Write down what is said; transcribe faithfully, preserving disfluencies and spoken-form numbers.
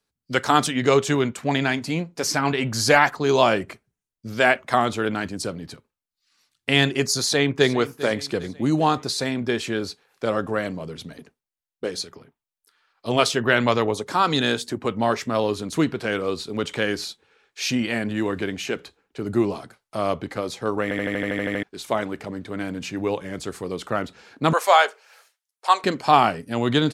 the concert you go to in twenty nineteen to sound exactly like that concert in nineteen seventy-two. And it's the same thing same with thing, Thanksgiving. We want the same dishes that our grandmothers made, basically. Unless your grandmother was a communist who put marshmallows in sweet potatoes, in which case she and you are getting shipped to the gulag uh, because her reign is finally coming to an end and she will answer for those crimes. Number five, pumpkin pie. And we're getting